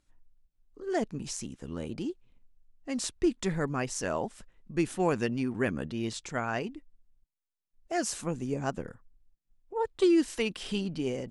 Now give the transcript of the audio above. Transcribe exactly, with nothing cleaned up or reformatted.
Let me see the lady, and speak to her myself before the new remedy is tried. As for the other, what do you think he did